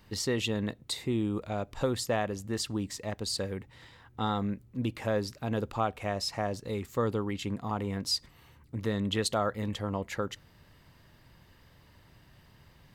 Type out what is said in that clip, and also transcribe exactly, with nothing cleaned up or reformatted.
decision to uh, post that as this week's episode um, because I know the podcast has a further reaching audience than just our internal church.